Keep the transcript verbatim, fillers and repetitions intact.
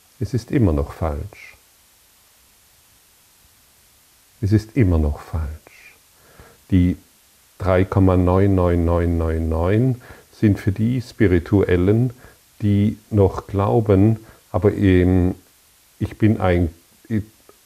Es ist immer noch falsch. Es ist immer noch falsch. Die drei Komma neun neun neun neun neun sind für die Spirituellen, die noch glauben, aber eben, ich bin ein,